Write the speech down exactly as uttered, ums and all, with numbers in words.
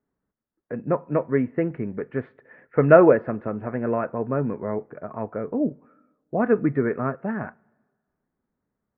not not rethinking, but just from nowhere sometimes having a light bulb moment where I'll, I'll go, oh, why don't we do it like that?